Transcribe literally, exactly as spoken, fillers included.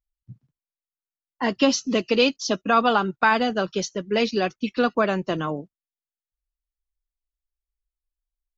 Aquest decret s'aprova a l'empara del que estableix l'article quaranta-nou.